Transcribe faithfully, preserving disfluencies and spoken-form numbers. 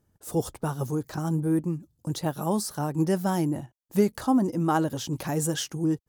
fruchtbare Vulkanböden und herausragende Weine. Willkommen im malerischen Kaiserstuhl